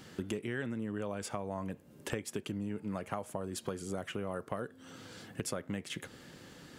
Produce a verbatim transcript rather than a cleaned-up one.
to get here, and then you realize how long it takes to commute and like how far these places actually are apart. It's like makes you